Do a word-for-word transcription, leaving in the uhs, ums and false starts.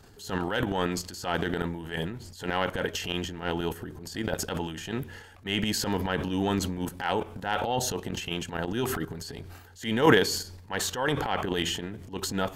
some red ones decide they're going to move in. So now I've got a change in my allele frequency. That's evolution. Maybe some of my blue ones move out. That also can change my allele frequency. So you notice my starting population looks nothing